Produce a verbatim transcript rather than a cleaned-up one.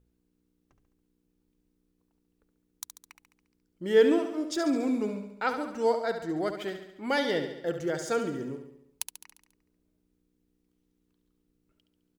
Mienu nkyɛmu num ahodoɔ aduowɔtwe ma yɛn aduasa mienu.